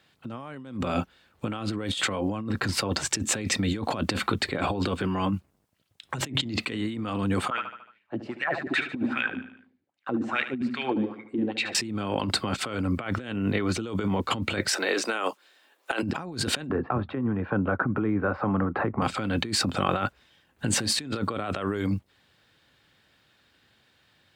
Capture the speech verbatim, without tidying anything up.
And I remember when I was a registrar, one of the consultants did say to me, "You're quite difficult to get a hold of, Imran. I think you need to get your email on your phone." And she actually took my phone and it's like installing the N H S email onto my phone. And back then, it was a little bit more complex than it is now. And I was offended. I was genuinely offended. I couldn't believe that someone would take my phone and do something like that. And so as soon as I got out of that room,